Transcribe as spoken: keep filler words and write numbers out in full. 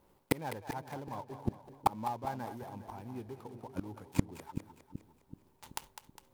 ina da takalma uku amma ba na iya amfani da duka uku a lokaci guda.